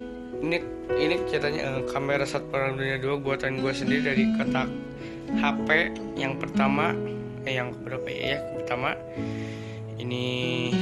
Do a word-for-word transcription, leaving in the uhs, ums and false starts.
Ini ini ceritanya uh, kamera Saat Perang Dunia dua buatan gue sendiri dari kotak H P yang pertama, eh yang berapa ya? Yang pertama ini